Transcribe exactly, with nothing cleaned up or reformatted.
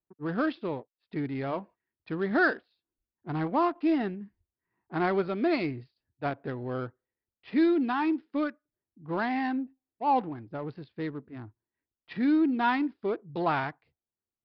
rehearsal studio to rehearse. And I walk in, and I was amazed that there were two nine-foot grand Baldwins. That was his favorite piano. Two nine-foot black